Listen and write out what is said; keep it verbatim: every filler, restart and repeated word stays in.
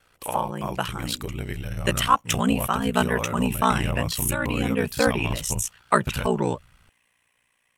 falling behind. The top twenty-five under twenty-five and thirty under thirty lists are total